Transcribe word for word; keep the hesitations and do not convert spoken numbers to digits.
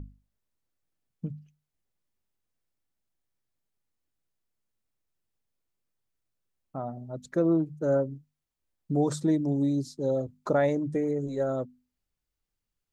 हाँ, आजकल mostly movies crime पे या